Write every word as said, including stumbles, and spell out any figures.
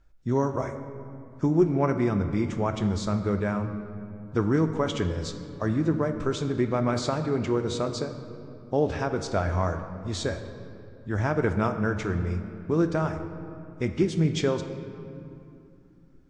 You're right. Who wouldn't want to be on the beach watching the sun go down? The real question is, are you the right person to be by my side to enjoy the sunset? Old habits die hard, you said. Your habit of not nurturing me, will it die? It gives me chills.